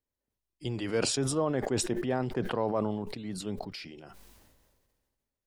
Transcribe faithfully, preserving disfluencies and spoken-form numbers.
In diverse zone queste piante trovano un utilizzo in cucina.